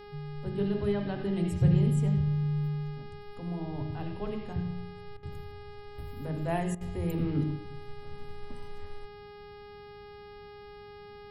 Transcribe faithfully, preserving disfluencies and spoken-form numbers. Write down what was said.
Pues yo les voy a hablar de mi experiencia como alcohólica, ¿verdad? Este...